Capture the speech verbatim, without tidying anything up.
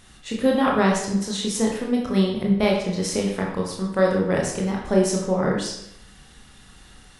She could not rest until she sent for McLean and begged him to save Freckles from further risk in that place of horrors.